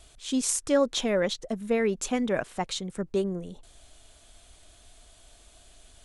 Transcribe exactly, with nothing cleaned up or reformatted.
She still cherished a very tender affection for Bingley.